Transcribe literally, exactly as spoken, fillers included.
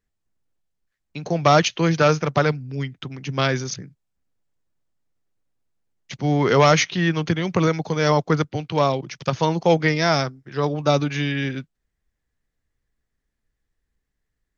Em combate, torres dadas atrapalha muito, muito demais, assim. Tipo, eu acho que não tem nenhum problema quando é uma coisa pontual. Tipo, tá falando com alguém, ah, joga um dado de.